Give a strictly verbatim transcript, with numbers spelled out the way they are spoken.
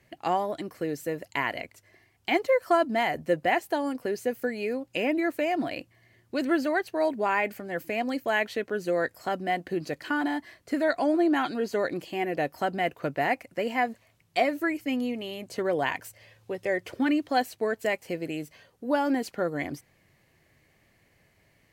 All-Inclusive Addict. Enter Club Med, the best all-inclusive for you and your family. With resorts worldwide, from their family flagship resort, Club Med Punta Cana, to their only mountain resort in Canada, Club Med Quebec, they have everything you need to relax with their twenty plus sports activities, wellness programs,